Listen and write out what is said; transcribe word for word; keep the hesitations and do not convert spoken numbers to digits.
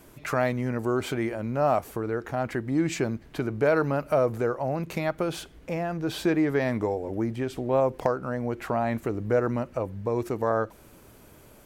Trine University enough for their contribution to the betterment of their own campus and the city of Angola. We just love partnering with Trine for the betterment of both of our